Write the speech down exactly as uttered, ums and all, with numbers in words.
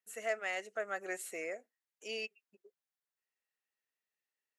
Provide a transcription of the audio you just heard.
esse remédio para emagrecer e